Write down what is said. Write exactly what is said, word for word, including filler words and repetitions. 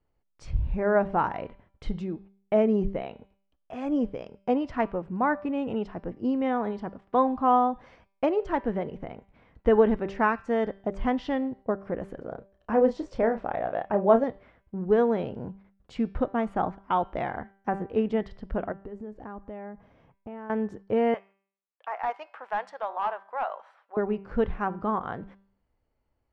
terrified to do anything, anything, any type of marketing, any type of email, any type of phone call, any type of anything that would have attracted attention or criticism. I was just terrified of it. I wasn't willing to put myself out there as an agent, to put our business out there. And it, I, I think, prevented a lot of growth where we could have gone.